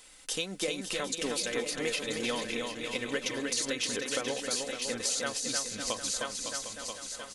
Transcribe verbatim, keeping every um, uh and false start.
King gave Count D'Orsay a commission in the army in a regiment stationed at Felon in the southeastern part of France.